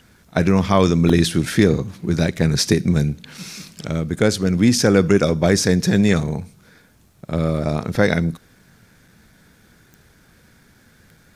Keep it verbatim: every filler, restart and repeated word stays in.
I don't know how the Malays will feel with that kind of statement. Uh, because when we celebrate our bicentennial, uh, in fact, I'm